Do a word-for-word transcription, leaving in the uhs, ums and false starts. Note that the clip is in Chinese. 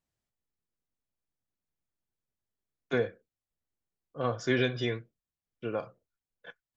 对，嗯，随身听，是的。